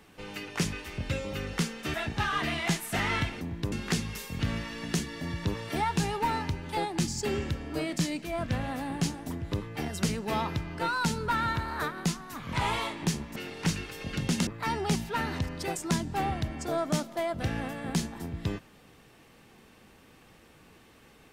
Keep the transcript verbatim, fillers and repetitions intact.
Like birds of a feather.